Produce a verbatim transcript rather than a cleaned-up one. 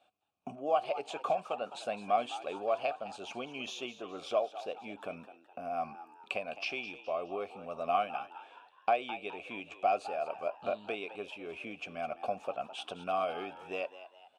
what it's a confidence thing mostly. What happens is when you see the results that you can um, can achieve by working with an owner, A, you get a huge buzz out of it, but B, it gives you a huge amount of confidence to know that